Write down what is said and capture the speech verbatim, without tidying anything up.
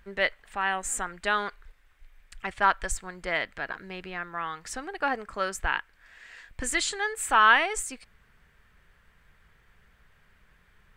bit files, some don't. I thought this one did, but maybe I'm wrong. So I'm going to go ahead and close that. Position and size, you can